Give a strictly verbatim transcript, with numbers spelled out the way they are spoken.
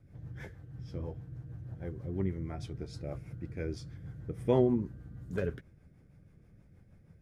So I, I wouldn't even mess with this stuff because the foam that it